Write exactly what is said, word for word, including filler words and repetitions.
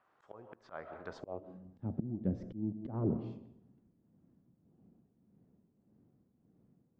Freund bezeichnen, das war tabu, das ging gar nicht.